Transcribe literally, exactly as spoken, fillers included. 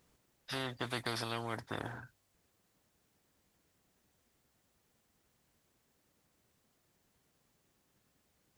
Sí, que te causa la muerte.